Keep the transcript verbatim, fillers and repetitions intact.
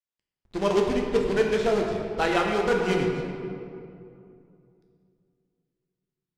তোমার অতিরিক্ত ফোনের নেশা হয়েছে, তাই আমি ওটা নিয়ে নিচ্ছি।